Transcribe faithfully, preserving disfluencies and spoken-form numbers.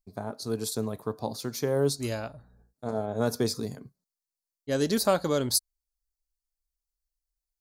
that. So they're just in like repulsor chairs. Yeah. Uh, and that's basically him. Yeah, they do talk about him